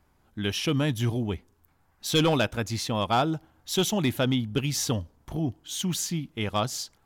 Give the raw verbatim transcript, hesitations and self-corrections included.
Le chemin du rouet. Selon la tradition orale, ce sont les familles Brisson, Proulx, Soucy et Rosse